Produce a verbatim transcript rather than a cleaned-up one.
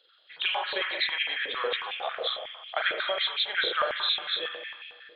don't think it's going to be the Georgia Bulldogs. I think Clemson's going to start the season